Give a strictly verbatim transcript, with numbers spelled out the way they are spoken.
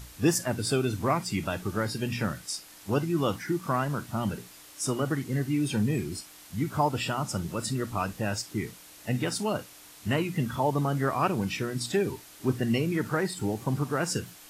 This episode is brought to you by Progressive Insurance. Whether you love true crime or comedy, celebrity interviews or news, you call the shots on what's in your podcast queue. And guess what? Now you can call them on your auto insurance too, with the Name Your Price tool from Progressive.